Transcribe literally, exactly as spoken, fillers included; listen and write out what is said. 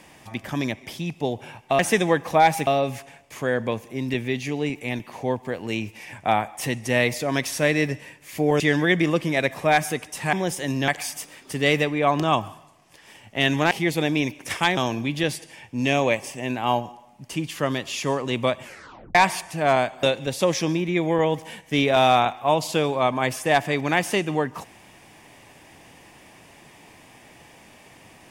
becoming a people. Of, I say the word classic of prayer, both individually and corporately uh, today. So I'm excited for this year, and we're going to be looking at a classic, timeless and next today that we all know. And when I here's what I mean, time, we just know it, and I'll teach from it shortly. But asked uh, the, the social media world, the uh, also uh, my staff, hey, when I say the word